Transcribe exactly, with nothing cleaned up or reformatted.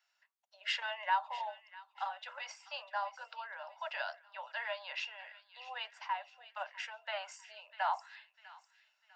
提升，然后呃就会吸引到更多人，或者有的人也是因为财富本身被吸引到。